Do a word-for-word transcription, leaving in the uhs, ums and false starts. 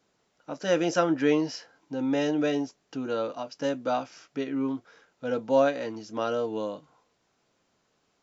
After having some drinks, the man went to the upstairs bath bedroom where the boy and his mother were